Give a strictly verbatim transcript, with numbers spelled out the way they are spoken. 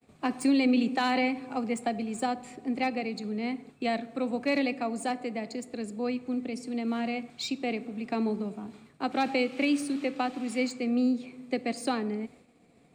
Acțiunile militare au destabilizat întreaga regiune, iar provocările cauzate de acest război pun presiune mare și pe Republica Moldova. Aproape trei sute patruzeci de mii de persoane